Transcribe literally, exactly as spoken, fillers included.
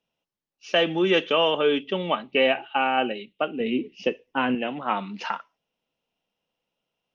細妹約咗我去中環嘅亞厘畢里食晏飲下午茶